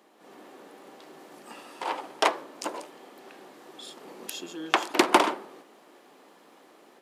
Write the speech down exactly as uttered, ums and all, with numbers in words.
Some more scissors.